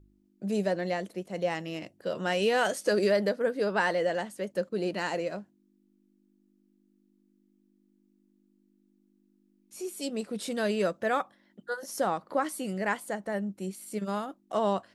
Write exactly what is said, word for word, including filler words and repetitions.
Vivano gli altri italiani, ecco, ma io sto vivendo proprio male dall'aspetto culinario. Sì, sì, mi cucino io, però non so, qua si ingrassa tantissimo o